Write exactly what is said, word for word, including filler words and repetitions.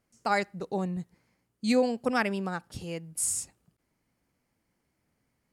start doon. Yung, kunwari may mga kids.